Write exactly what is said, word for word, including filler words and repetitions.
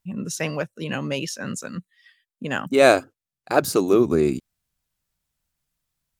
And the same with, you know, Masons and, you know. Yeah, absolutely.